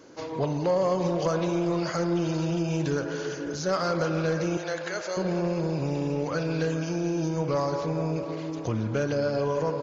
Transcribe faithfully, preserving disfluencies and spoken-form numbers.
والله غني حميد زعم الذين كفروا أن لن يبعثوا قل بلى ورب